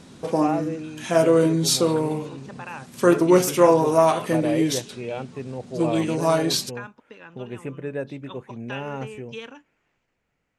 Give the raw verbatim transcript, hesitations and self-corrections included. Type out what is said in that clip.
on heroin, so for the withdrawal of that, I kind of used the legalized. Como que siempre era típico gimnasio.